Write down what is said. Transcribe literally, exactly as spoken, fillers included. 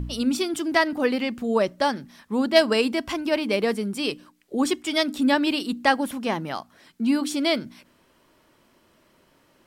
임신 중단 권리를 보호했던 로데 웨이드 판결이 내려진 지 오십 주년 기념일이 있다고 소개하며 뉴욕시는